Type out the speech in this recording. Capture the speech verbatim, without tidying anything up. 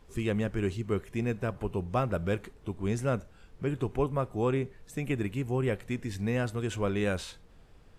Φύγει μια περιοχή που εκτείνεται από το Bundaberg του Queensland μέχρι το Port Macquarie στην κεντρική βόρεια ακτή της Νέας Νότιας Ουαλίας.